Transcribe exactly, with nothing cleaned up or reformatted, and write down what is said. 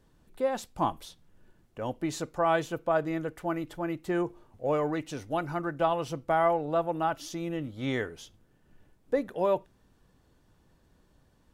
Gas pumps. Don't be surprised if by the end of twenty twenty-two, oil reaches one hundred dollars a barrel, a level not seen in years. Big oil